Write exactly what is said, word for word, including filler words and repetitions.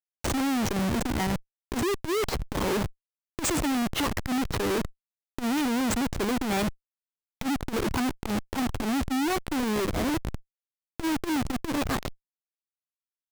amazing, isn't there? It's really beautiful. This is in Jack Mitchell. It really is little, isn't it? Tiny little pumpkin, pumpkin is lovely, you know. Oh my goodness, I think they actually